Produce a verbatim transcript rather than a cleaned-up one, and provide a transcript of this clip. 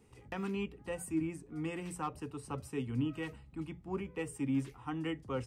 lemonade test series मेरे हिसाब से तो सबसे यूनिक है, क्योंकि पूरी टेस्ट सीरीज हंड्रेड परसेंट